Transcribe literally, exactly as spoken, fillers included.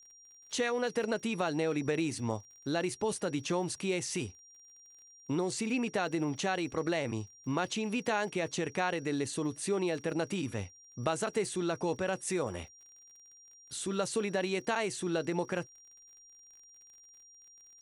C'è un'alternativa al neoliberismo? La risposta di Chomsky è sì. Non si limita a denunciare i problemi, ma ci invita anche a cercare delle soluzioni alternative, basate sulla cooperazione, sulla solidarietà e sulla democrazia.